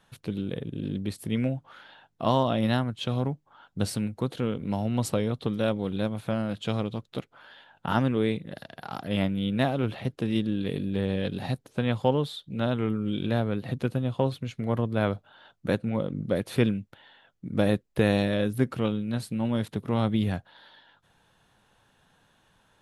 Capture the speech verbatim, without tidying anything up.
شفت ال- اللي بيستريموا. اه اي نعم اتشهروا، بس من كتر ما هم صيطوا اللعبة واللعبة فعلا اتشهرت اكتر، عملوا ايه؟ ع- يعني نقلوا الحتة دي ل- ل- لحتة تانية خالص، نقلوا اللعبة لحتة تانية خالص، مش مجرد لعبة، بقت م... بقت فيلم، بقت آه، ذكرى للناس ان هم يفتكروها بيها.